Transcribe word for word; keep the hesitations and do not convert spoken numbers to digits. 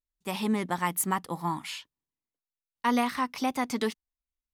der Himmel bereits mattorange. Alecha kletterte durch